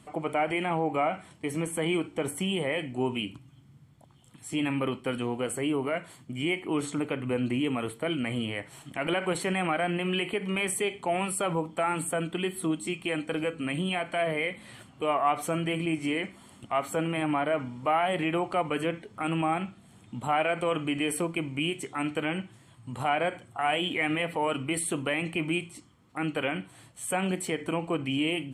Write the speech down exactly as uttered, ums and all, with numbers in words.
आपको बता देना होगा। तो इसमें सही उत्तर सी है, गोबी। सी नंबर उत्तर जो होगा सही होगा। ये उष्णकटिबंधीय मरुस्थल नहीं है। अगला क्वेश्चन है हमारा, निम्नलिखित में से कौन सा भुगतान संतुलित सूची के अंतर्गत नहीं आता है? तो ऑप्शन देख लीजिए। ऑप्शन में हमारा बाह्य ऋणों का बजट अनुमान, भारत और विदेशों के बीच अंतरण, भारत आई एम एफ और विश्व बैंक के बीच अंतरण, संघ क्षेत्रों को दिए